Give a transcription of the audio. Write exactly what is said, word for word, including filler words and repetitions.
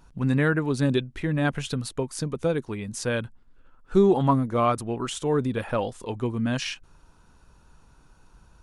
When the narrative was ended, Pir Napishtim spoke sympathetically and said, "Who among the gods will restore thee to health, O Gilgamesh?"